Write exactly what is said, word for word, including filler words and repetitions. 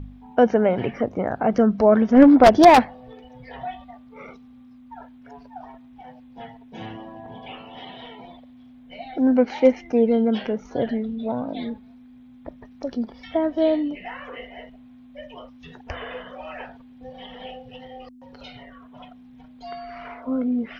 ultimately because, you know, I don't bother them, but yeah. Number fifty to number thirty-one. thirty-seven. forty-five.